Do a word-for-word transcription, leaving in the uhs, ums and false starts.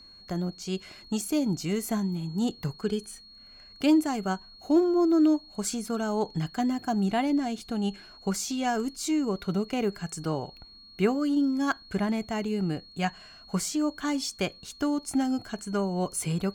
た後、にせんじゅうさんねんに独立。現在は本物の星空をなかなか見られない人に星や宇宙を届ける活動、病院がプラネタリウムや星を介して人をつなぐ活動を精力